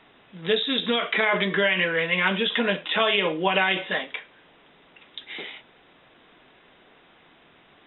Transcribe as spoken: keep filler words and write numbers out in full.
This is not carved in granite or anything. I'm just going to tell you what I think.